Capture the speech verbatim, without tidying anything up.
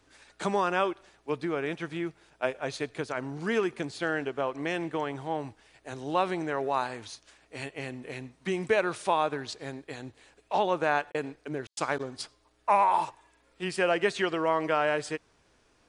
Come on out, we'll do an interview. I, I said, because I'm really concerned about men going home and loving their wives and, and, and being better fathers and, and all of that. And, and there's silence. Ah, oh, he said, I guess you're the wrong guy. I said,